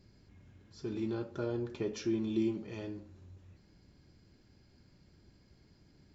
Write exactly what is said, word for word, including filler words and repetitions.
Selena Tan Catherine Lim and